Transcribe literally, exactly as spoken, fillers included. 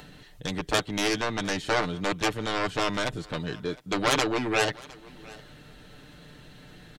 and Kentucky needed them, and they showed them. It's no different than O'Shawn Mathis come here. The, the way that we react